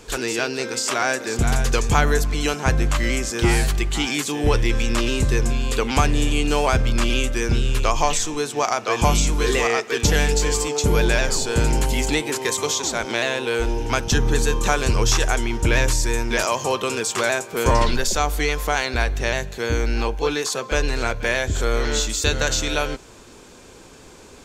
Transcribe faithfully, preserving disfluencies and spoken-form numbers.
Can a young nigga sliding? The pirates be on high degrees. Give the keys or what they be needing. The money you know I be needing. The hustle is what I believe. The hustle is what I believe. The trenches teach you a lesson. These niggas get squashed just like melon. My drip is a talent, oh shit I mean blessing. Let her hold on this weapon. From the south we ain't fighting like Tekken. No bullets are bending like Beckham. She said that she loved me.